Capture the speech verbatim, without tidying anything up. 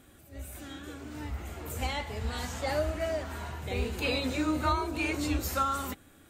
Tapping my shoulder, thinking you gon' get you some.